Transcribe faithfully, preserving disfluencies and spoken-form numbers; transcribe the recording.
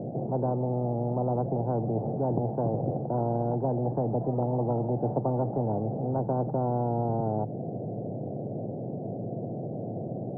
Madaming malalaking harvest galing sa uh, galing sa iba't ibang lugar dito sa Pangasinan. Nakaka